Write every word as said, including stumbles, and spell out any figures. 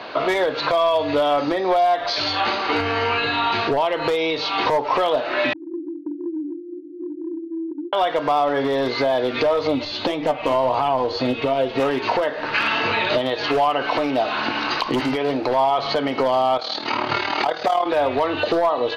Beer, it's called uh, Minwax Water-Based Procrylic. What I like about it is that it doesn't stink up the whole house and it dries very quick, and it's water cleanup. You can get it in gloss, semi-gloss. I found that one quart was